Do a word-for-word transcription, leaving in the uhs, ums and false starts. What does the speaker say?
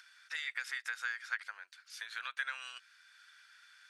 Sí, es que sí, exactamente. Si, si uno tiene un,